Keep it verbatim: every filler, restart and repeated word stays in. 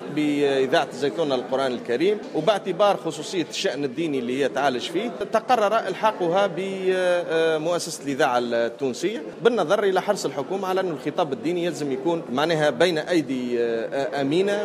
بإذاعة الزيتون القرآن الكريم، وباعتبار خصوصية الشأن الديني اللي هي تعالج فيه تقرر إلحاقها بمؤسسة الإذاعة التونسية، بالنظر إلى حرص الحكومة على أن الخطاب الديني يلزم يكون معناها بين أيدي أمينة.